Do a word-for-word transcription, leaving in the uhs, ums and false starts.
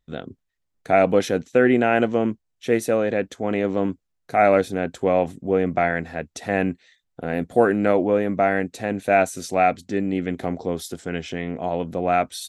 of them. Kyle Busch had thirty-nine of them. Chase Elliott had twenty of them. Kyle Larson had twelve. William Byron had ten. Uh, important note, William Byron, ten fastest laps, didn't even come close to finishing all of the laps